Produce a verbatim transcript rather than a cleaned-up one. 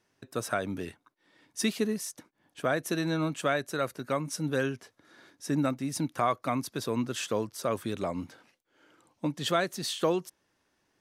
etwas Heimweh. Sicher ist, Schweizerinnen und Schweizer auf der ganzen Welt sind an diesem Tag ganz besonders stolz auf ihr Land. Und die Schweiz ist stolz